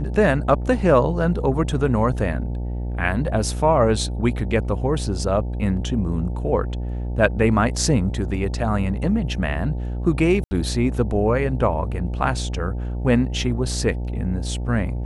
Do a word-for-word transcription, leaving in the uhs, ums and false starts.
then up the hill and over to the north end, and as far as we could get the horses up into Moon Court, that they might sing to the Italian image man who gave Lucy the boy and dog in plaster when she was sick in the spring.